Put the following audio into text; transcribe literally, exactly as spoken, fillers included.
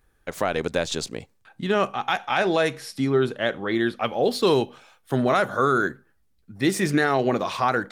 Friday, but that's just me. You know, I, I like Steelers at Raiders. I've also, from what I've heard, this is now one of the hotter